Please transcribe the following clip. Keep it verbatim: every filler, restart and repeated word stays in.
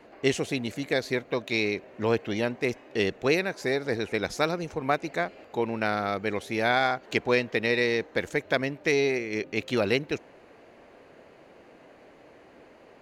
Eso significa, ¿cierto?, que los estudiantes eh, pueden acceder desde las salas de informática con una velocidad que pueden tener eh, perfectamente eh, equivalente